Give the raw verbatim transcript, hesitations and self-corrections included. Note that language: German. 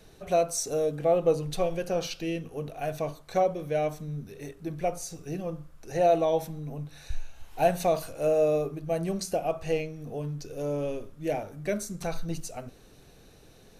Platz, äh, gerade bei so einem tollen Wetter stehen und einfach Körbe werfen, den Platz hin und her laufen und einfach äh, mit meinen Jungs da abhängen und äh, ja, den ganzen Tag nichts an.